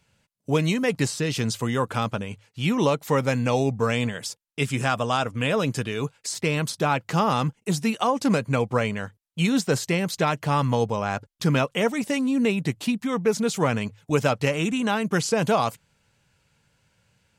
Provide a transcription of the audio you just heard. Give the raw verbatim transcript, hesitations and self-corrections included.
When you make decisions for your company, you look for the no-brainers. If you have a lot of mailing to do, Stamps dot com is the ultimate no-brainer. Use the Stamps dot com mobile app to mail everything you need to keep your business running with up to eighty-nine percent off.